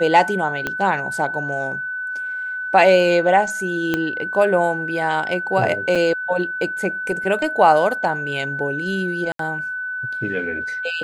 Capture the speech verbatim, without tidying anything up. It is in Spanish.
latinoamericano, o sea, como pa- eh, Brasil, eh, Colombia, Ecua- Ujú. eh, Bol- eh, se- que- creo que Ecuador también, Bolivia. Posiblemente.